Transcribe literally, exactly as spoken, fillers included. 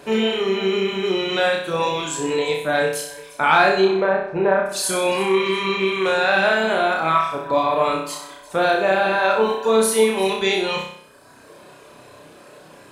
الجنة أزلفت علمت نفس ما أحضرت فلا أقسم بالخنس